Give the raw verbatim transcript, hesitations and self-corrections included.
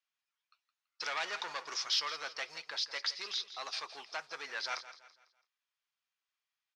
Treballa com a professora de tècniques tèxtils a la Facultat de Belles Arts.